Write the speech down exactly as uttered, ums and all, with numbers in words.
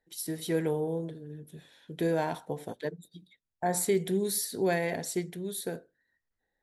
puis de violon, de, de, de harpe, enfin de la musique assez douce, ouais, assez douce.